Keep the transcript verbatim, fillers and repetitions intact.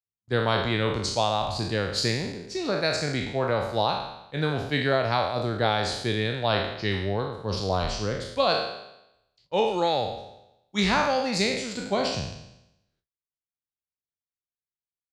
there might be an open spot opposite Derek Stingley. It seems like that's going to be Cordell Flott. And then we'll figure out how other guys fit in, like Jay Ward, of course, Elias Ricks. But overall, we have all these answers to questions.